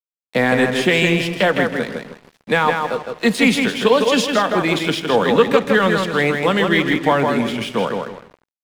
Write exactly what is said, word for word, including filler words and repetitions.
And it changed everything. Now, it's Easter, so let's just start with the Easter story. Look up here on the screen. Let me read you part of the Easter story.